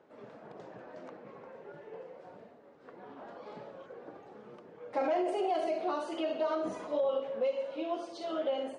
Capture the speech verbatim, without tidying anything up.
Commencing as a classical dance school with few students,